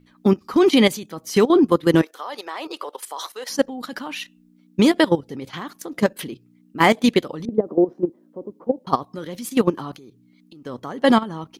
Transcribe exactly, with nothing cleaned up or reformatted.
Und kommst in eine Situation, wo du eine neutrale Meinung oder Fachwissen brauchen kannst? Wir beraten mit Herz und Köpfli. Melde dich bei der Olivia Grossen von der Co-Partner Revision A G in der Dalbenanlage